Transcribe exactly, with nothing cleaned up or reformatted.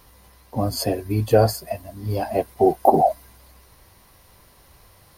Konserviĝas en nia epoko.